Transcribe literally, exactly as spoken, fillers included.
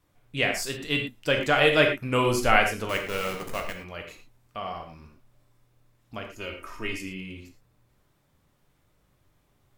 Yes, it it like it like nose dives into like the, the fucking like um like the crazy